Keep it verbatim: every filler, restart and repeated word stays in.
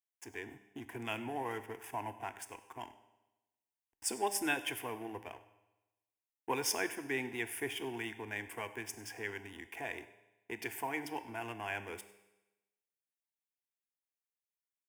in. You can learn more over at funnel packs dot com. So what's Nurtureflow all about? Well, aside from being the official legal name for our business here in the U K, it defines what Mel and I are most